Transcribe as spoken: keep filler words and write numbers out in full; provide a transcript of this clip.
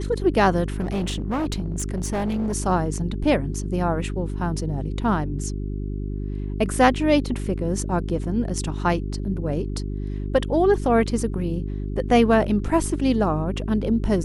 This was to be gathered from ancient writings concerning the size and appearance of the Irish wolfhounds in early times. Exaggerated figures are given as to height and weight, but all authorities agree that they were impressively large and imposing.